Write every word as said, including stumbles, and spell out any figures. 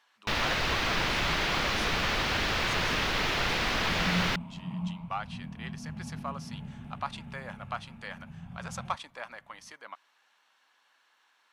do de, de embate entre eles, sempre se fala assim, a parte interna, a parte interna. Mas essa parte interna é conhecida, é